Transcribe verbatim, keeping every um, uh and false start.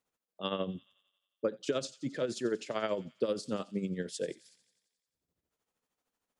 Um, but just because you're a child does not mean you're safe.